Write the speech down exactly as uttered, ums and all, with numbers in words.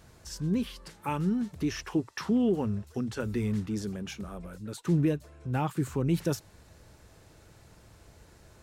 nicht an die Strukturen, unter denen diese Menschen arbeiten. Das tun wir nach wie vor nicht. Das